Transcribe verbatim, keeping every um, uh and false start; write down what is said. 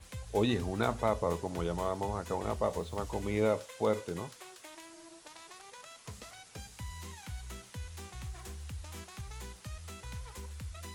Oye, es una papa, como llamábamos acá, una papa, es una comida fuerte, ¿no?